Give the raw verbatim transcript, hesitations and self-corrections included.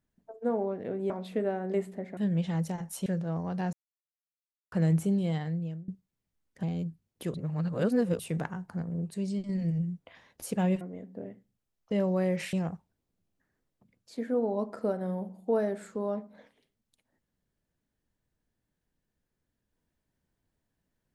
那我也想去的 list 上。没啥假期，是的，我打可能今年年才九月份，我又是去吧，可能最近七八月上面对。对我也是了。其实我可能会说。